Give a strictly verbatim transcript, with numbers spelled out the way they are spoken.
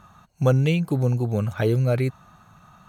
मोननै गुबुन गुबुन हायुंआरि